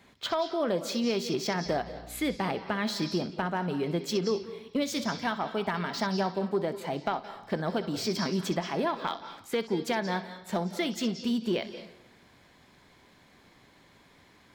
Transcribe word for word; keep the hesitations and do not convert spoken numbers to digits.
超过了七月写下的四百八十点八八美元的记录。因为市场看好辉达马上要公布的财报可能会比市场预期的还要好，所以股价呢从最近低点